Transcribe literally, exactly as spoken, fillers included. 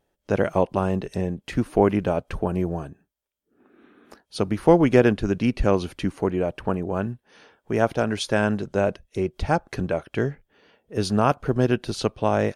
that are outlined in two forty point twenty-one. So before we get into the details of two forty point twenty-one, we have to understand that a tap conductor is not permitted to supply